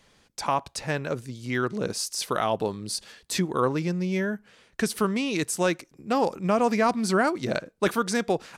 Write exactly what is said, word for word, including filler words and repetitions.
top ten of the year lists for albums too early in the year. Because for me, it's like, no, not all the albums are out yet. Like, for example,